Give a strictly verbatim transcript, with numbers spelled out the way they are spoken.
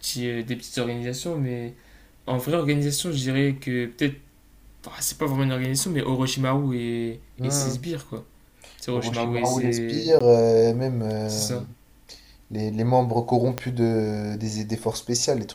petits, euh, des petites organisations, mais en vraie organisation, je dirais que peut-être, bah, c'est pas vraiment une organisation, mais Orochimaru et, et ses Hmm. sbires, quoi. C'est Orochimaru et Orochimaru, les ses. sbires, euh, même C'est euh, ça. les, les membres corrompus de, des, des forces spéciales, les